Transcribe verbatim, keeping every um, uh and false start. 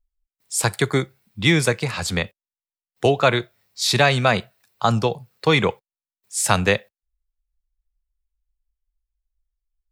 作曲、龍崎はじめ。ボーカル、白井舞&トイロさんで